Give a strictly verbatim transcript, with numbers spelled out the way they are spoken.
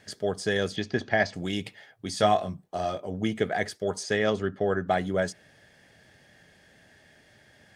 export sales. Just this past week, we saw a, a week of export sales reported by U S